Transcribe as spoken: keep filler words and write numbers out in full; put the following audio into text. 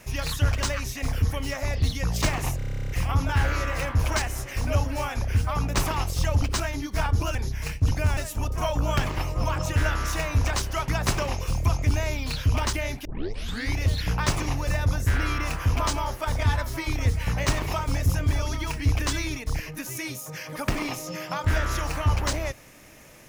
Your circulation from your head to your chest. I'm not here to impress no one. I'm the top show. We claim you got bullet. You guys will throw one. Watch your luck change. I struck gusto. Fuck a name. My game can read it. I do whatever's needed. My mouth, I gotta feed it. And if I miss a meal, you'll be deleted. Deceased, capiche. I bet you'll comprehend.